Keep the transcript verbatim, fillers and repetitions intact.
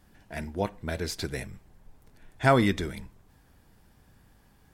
and what matters to them. How are you doing?